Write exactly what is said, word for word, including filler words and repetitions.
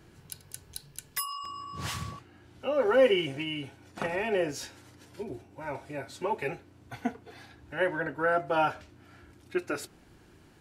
Alrighty, the pan is, ooh, wow, yeah, smoking. Alright, we're going to grab uh, just a